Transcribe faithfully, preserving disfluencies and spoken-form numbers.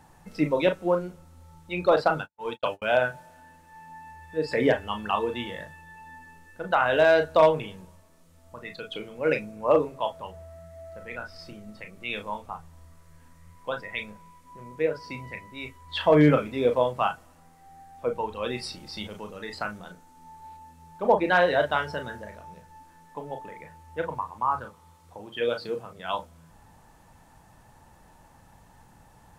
節目一般應該新聞會做嘅，即係死人冧樓嗰啲嘢。咁但係咧，當年我哋就就用咗另外一種角度，就比較煽情啲嘅方法。嗰陣時興用比較煽情啲、催淚啲嘅方法去報導一啲時事，去報導一啲新聞。咁我記得有一單新聞就係咁嘅，公屋嚟嘅，一個媽媽就抱住一個小朋友，